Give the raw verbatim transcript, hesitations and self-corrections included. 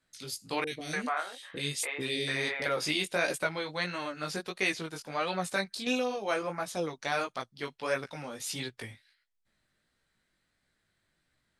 los Doraemon, este, pero sí está, está muy bueno. No sé tú qué disfrutes, como algo más tranquilo o algo más alocado para yo poder como decirte.